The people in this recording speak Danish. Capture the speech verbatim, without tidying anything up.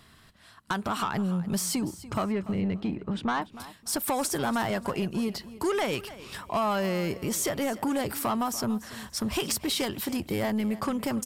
andre har en massiv påvirkende energi hos mig, så forestiller jeg mig, at jeg går ind i et guldæg. Og øh, jeg ser det her guldæg for mig som, som helt specielt, fordi det er nemlig kun gennem